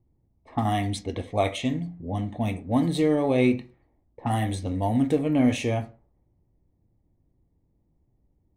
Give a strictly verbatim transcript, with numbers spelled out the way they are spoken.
times the deflection, one point one zero eight, times the moment of inertia,